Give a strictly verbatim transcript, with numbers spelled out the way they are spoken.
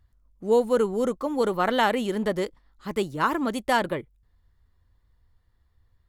ஒவ்வொரு ஊருக்கும் ஒரு வரலாறு இருந்தது, அதை யார் மதித்தார்கள்?